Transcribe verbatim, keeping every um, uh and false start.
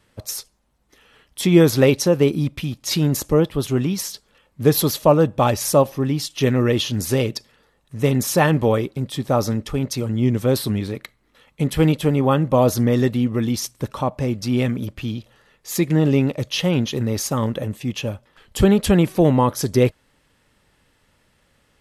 Two years later, their E P Teen Spirit was released. This was followed by self-released Generation Z, then Sandboy in two thousand twenty on Universal Music. In twenty twenty-one, Bars Melody released the Carpe Diem E P, signaling a change in their sound and future. twenty twenty-four marks a decade